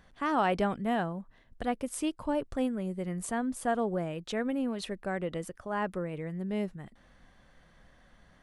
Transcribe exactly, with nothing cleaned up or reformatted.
How, I don't know, but I could see quite plainly that in some subtle way Germany was regarded as a collaborator in the movement.